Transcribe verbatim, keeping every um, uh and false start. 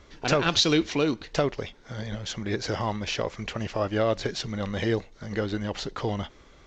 An totally. absolute fluke. Totally. Uh, you know, somebody hits a harmless shot from twenty-five yards, hits somebody on the heel, and goes in the opposite corner.